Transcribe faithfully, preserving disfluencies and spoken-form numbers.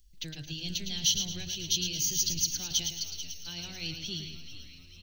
of the International Refugee Assistance Project, I R A P.